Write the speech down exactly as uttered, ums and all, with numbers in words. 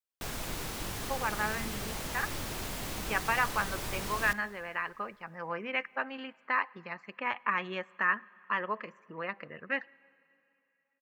Guardado en mi lista, ya para cuando tengo ganas de ver algo, ya me voy directo a mi lista y ya sé que ahí está algo que sí voy a querer ver.